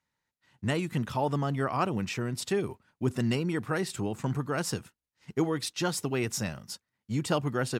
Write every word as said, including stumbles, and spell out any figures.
Now you can call them on your auto insurance too with the Name Your Price tool from Progressive. It works just the way it sounds. You tell Progressive